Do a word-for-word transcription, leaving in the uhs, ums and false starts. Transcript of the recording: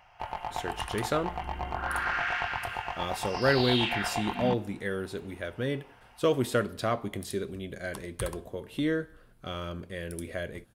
search JSON. Uh, so right away we can see all of the errors that we have made. So if we start at the top, we can see that we need to add a double quote here, um, and we had a